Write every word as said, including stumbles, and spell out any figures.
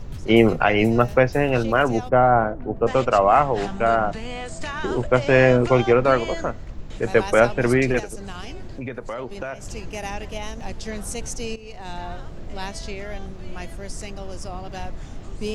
Y hay más peces en el mar, busca, busca otro trabajo, busca, busca hacer cualquier otra cosa que te pueda servir y que te, y que te pueda gustar.